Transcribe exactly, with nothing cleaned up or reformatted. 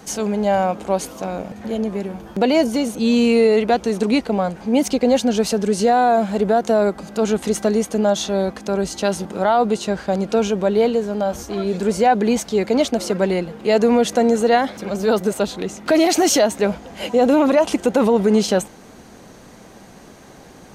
У меня просто, я не верю. Болеют здесь и ребята из других команд. Минские, конечно же, все друзья. Ребята, тоже фристайлисты наши, которые сейчас в Раубичах, они тоже болели за нас. И друзья, близкие, конечно, все болели. Я думаю, что не зря звезды сошлись. Конечно, счастлив. Я думаю, вряд ли кто-то был бы несчастлив.